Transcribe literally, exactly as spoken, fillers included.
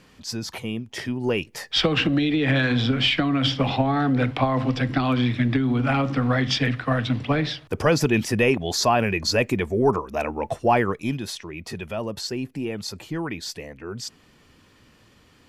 came too late. Social media has shown us the harm that powerful technology can do without the right safeguards in place. The president today will sign an executive order that will require industry to develop safety and security standards.